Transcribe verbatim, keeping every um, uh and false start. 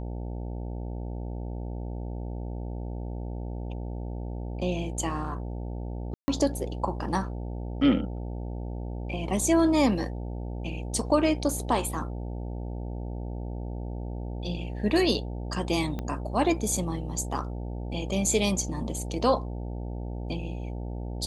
えー、じゃあもう一ついこうかな。うん。えー、ラジオネーム、えーチョコレートスパイさん。えー古い家電が壊れてしまいました。えー電子レンジなんですけど、えー